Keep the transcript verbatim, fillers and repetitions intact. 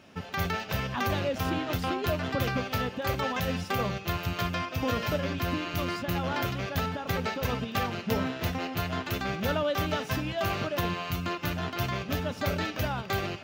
Agradecido siempre con el eterno Maestro por permitirnos alabarle y cantarle en todo tiempo. Dios lo bendiga siempre. Nunca se rinda.